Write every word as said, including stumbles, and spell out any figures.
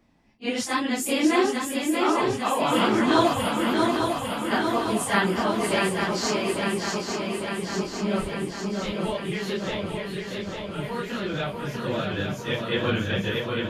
You understand what I'm saying now? Oh, oh, no, no, no. That fucking standing talk today is that shit, and shit, shit, and shit, nothing. Well, here's the thing. Unfortunately, without physical evidence, it would have been, it would have